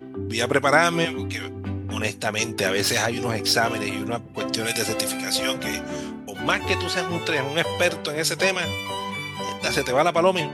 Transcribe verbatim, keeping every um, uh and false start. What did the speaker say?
voy a prepararme porque honestamente a veces hay unos exámenes y unas cuestiones de certificación que por más que tú seas un, un experto en ese tema, se te va la paloma.